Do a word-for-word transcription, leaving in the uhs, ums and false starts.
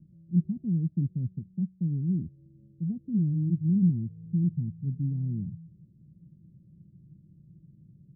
In preparation for a successful release, the veterinarians minimized contact with Diaria.